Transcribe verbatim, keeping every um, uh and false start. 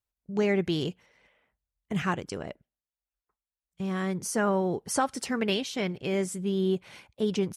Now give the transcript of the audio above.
where to be and how to do it. And so self-determination is the agent's